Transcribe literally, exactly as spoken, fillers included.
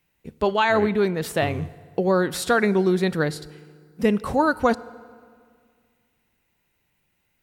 but why are right. we doing this thing? Or starting to lose interest, then core request